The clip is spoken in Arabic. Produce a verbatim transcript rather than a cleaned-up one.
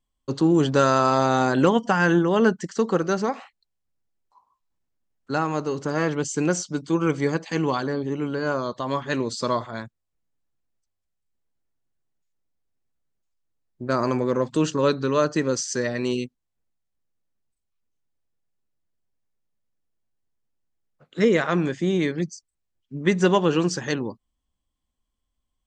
مدقتوش ده، اللي هو بتاع الولد تيك توكر ده صح؟ لا ما دقتهاش، بس الناس بتقول ريفيوهات حلوة عليها، بيقولوا اللي هي طعمها حلو الصراحة يعني. لا انا ما جربتوش لغاية دلوقتي بس يعني. ليه يا عم، في بيتزا، بيتزا بابا جونز حلوة.